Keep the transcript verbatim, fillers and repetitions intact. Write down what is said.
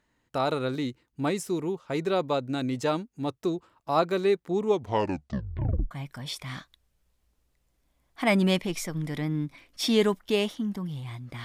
ತಾರರಲ್ಲಿ ಮೈಸೂರು ಹೈದರಾಬಾದ್ನ ನಿಜಾಂ ಮತ್ತು ಆಗಲೇ ಪೂರ್ವ ಭಾರ갈 것이다. 하나님의 백성들은 지혜롭게 행동해야 한다.